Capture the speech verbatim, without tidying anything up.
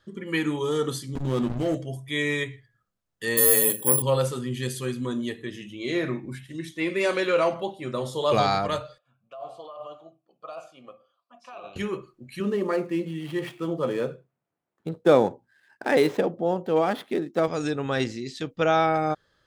o primeiro ano, o segundo ano bom, porque é, quando rola essas injeções maníacas de dinheiro, os times tendem a melhorar um pouquinho, dar um solavanco Claro. pra, dar um solavanco pra cima. Mas, cara, o que Sim. o, o que o Neymar entende de gestão, tá ligado? Então, ah, esse é o ponto. Eu acho que ele tá fazendo mais isso pra